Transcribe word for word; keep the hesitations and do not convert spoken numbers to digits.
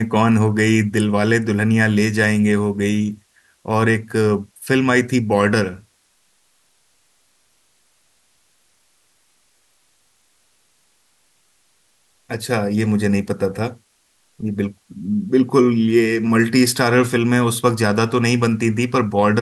कौन हो गई, दिलवाले दुल्हनिया ले जाएंगे हो गई, और एक फिल्म आई थी बॉर्डर। अच्छा, ये मुझे नहीं पता था। ये बिल्कुल बिल्कुल ये मल्टी स्टारर फिल्म है, उस वक्त ज्यादा तो नहीं बनती थी, पर बॉर्डर